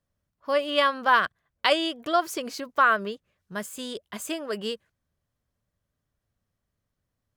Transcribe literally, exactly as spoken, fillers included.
ꯍꯣꯏ ꯏꯌꯥꯝꯕ, ꯑꯩ ꯒ꯭ꯂꯣꯚꯁꯤꯡꯁꯨ ꯄꯥꯝꯃꯤ꯫ ꯃꯁꯤ ꯑꯁꯦꯡꯕꯒꯤ